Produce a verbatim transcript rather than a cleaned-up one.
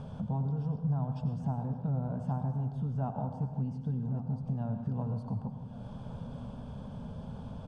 Podržu naučnu saradnicu za odsek u istoriji umetnosti na Filozofskom fakultetu.